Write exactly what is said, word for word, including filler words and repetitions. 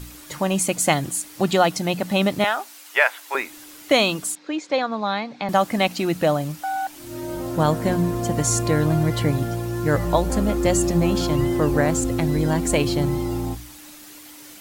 twenty-six cents. Would you like to make a payment now? Yes, please. Thanks. Please stay on the line and I'll connect you with billing. Welcome to the Sterling Retreat, your ultimate destination for rest and relaxation.